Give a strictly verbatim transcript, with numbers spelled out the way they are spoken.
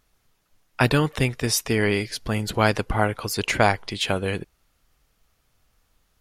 I don't think this theory explains why the particles attract each other.